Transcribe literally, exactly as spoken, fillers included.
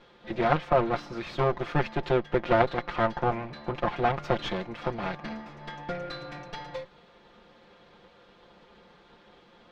Im Idealfall lassen sich so gefürchtete Begleiterkrankungen und auch Langzeitschäden vermeiden.